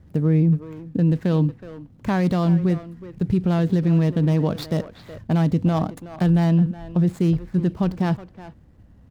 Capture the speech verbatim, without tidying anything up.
the room than the film. Carried on with the people I was living with, and they watched it, and I did not. And then, obviously, for the podcast,